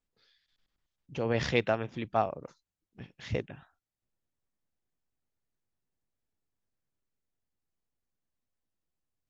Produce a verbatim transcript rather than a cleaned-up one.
Yo Vegeta me he flipado, bro. Vegeta.